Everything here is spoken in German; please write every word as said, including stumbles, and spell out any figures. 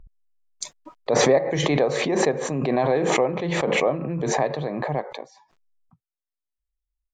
Das Werk besteht aus vier Sätzen generell freundlich verträumten bis heiteren Charakters.